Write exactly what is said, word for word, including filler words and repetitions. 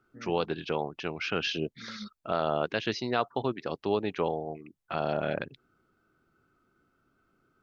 桌的这种这种设施，呃，但是新加坡会比较多那种呃